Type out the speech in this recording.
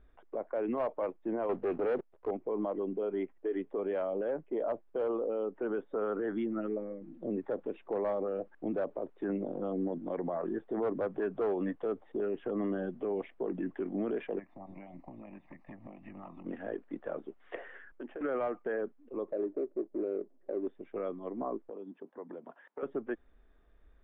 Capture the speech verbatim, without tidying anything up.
la care nu aparțineau de drept, conform alundării teritoriale, și astfel trebuie să revină la unitatea școlară unde aparțin în mod normal. Este vorba de două unități, și anume două școli din Târgu Mureș și Alexandru Ioan, respectiv Gimnaziul Mihai Viteazu. În celelalte localități, lucrurile s-au desfășurat normal, fără nicio problemă. Vreau să